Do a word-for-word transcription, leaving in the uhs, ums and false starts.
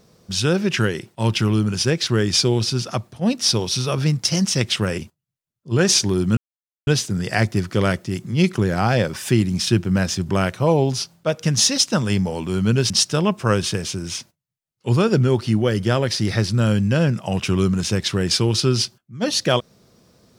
observatory. Ultraluminous X-ray sources are point sources of intense X-ray, less luminous than the active galactic nuclei of feeding supermassive black holes, but consistently more luminous than stellar processes. Although the Milky Way galaxy has no known ultraluminous X-ray sources, most galaxies